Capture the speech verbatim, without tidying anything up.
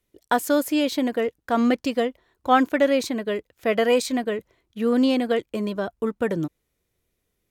അസോസിയേഷനുകൾ, കമ്മിറ്റികൾ, കോൺഫെഡറേഷനുകൾ, ഫെഡറേഷനുകൾ, യൂണിയനുകൾ എന്നിവ ഉൾപ്പെടുന്നു.